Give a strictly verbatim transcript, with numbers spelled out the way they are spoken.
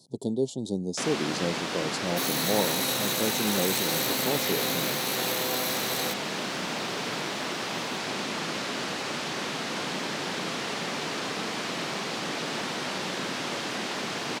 The conditions in the cities as regards health and moral are approaching those of agricultural land.